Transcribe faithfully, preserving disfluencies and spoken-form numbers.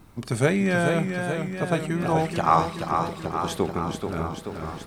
Op tv, uh, tv, uh, dat had je u al? Ja, ja, ja, stokken, stokken, stokken.